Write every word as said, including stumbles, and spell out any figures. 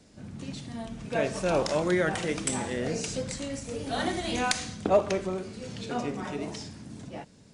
Okay, so all we are taking is... Oh, wait, wait, wait. Should I take the kitties?